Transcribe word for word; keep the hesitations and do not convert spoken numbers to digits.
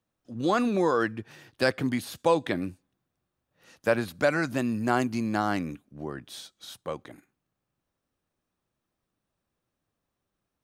one word that can be spoken that is better than ninety-nine words spoken.